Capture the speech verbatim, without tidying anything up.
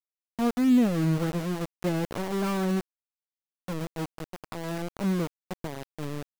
hardly knowing whether he was dead or alive, and the hope of the hour and looked about him.